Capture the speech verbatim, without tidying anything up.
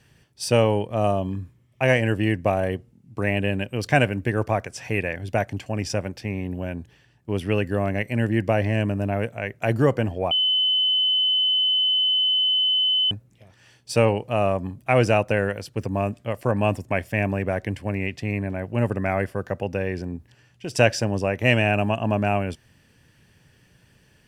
So um, I got interviewed by Brandon. It was kind of in BiggerPockets' heyday. It was back in twenty seventeen when it was really growing. I interviewed by him, and then I I, I grew up in Hawaii. Yeah. So um, I was out there with a month uh, for a month with my family back in twenty eighteen, and I went over to Maui for a couple of days and just texted him, was like, "Hey man, I'm I'm on Maui."